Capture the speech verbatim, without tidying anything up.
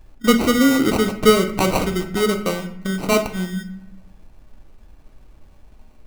But to me it is good as she was beautiful, and said to him,